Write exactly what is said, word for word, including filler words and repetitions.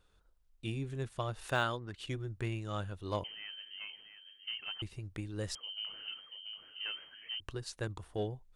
Even if I found the human being I have lost, everything be less bliss than before.